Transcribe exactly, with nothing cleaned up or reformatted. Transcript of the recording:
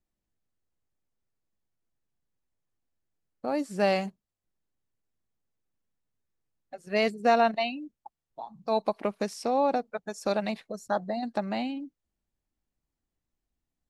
Pois é. Às vezes ela nem contou para a professora, a professora nem ficou sabendo também.